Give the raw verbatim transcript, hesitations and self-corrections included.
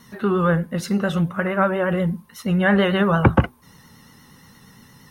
Errespetu duen ezintasun paregabearen seinale ere bada.